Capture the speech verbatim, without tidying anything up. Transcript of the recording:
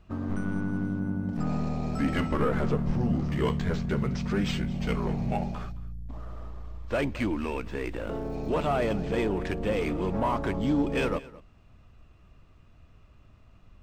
The Emperor has approved your test demonstration, General Monk. Thank you, Lord Vader. What I unveil today will mark a new era.